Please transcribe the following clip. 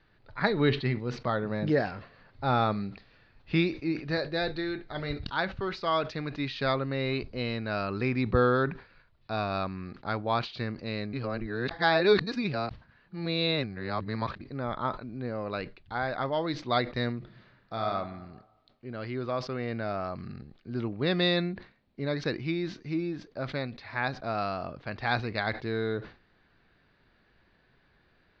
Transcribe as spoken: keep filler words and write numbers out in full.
I wished he was Spider-Man. Yeah. Um, he, he that that dude. I mean, I first saw Timothée Chalamet in uh, Lady Bird. Um, I watched him in you know, man, you know, I, you know, like I, I've always liked him. Um, you know, he was also in um, Little Women. You know, like I said, he's he's a fantastic, uh, fantastic actor.